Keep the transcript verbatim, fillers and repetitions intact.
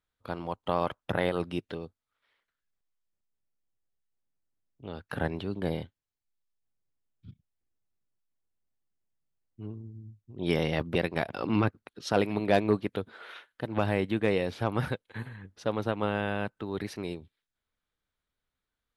Bukan motor trail gitu. Wah, keren juga ya. Hmm, iya ya, biar nggak mak- saling mengganggu gitu. Kan bahaya juga ya sama sama-sama turis nih.